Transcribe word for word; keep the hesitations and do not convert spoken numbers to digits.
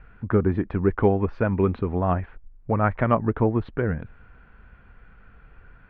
good is it to recall the semblance of life when I cannot recall the spirit?